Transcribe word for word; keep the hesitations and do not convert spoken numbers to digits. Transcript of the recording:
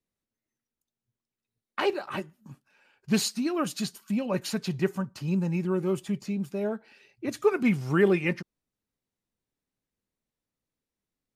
I, I, the Steelers just feel like such a different team than either of those two teams there. It's going to be really interesting.